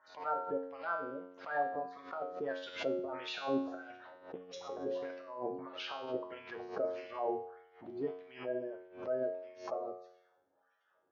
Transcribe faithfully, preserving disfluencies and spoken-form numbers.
martwi odpalami, trwają konsultacje jeszcze przez dwa miesiące. Oczywiście to marszałek będzie wskazywał, gdzie gminy, do jakich instalacji.